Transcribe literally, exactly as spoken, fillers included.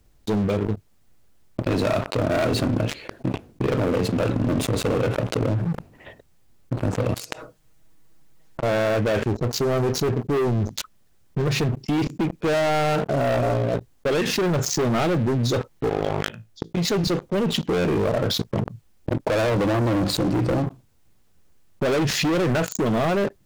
Heisenberg. Esatto, è Heisenberg. Io con l'Eisenberg non so se l'avrei fatto bene. Tosta. Eh, dai, ti faccio una versione proprio una scientifica. Eh, qual è il fiore nazionale del Giappone? Se pensi al Giappone ci puoi arrivare, secondo me. Qual è la domanda? Non ho sentito. Qual è il fiore nazionale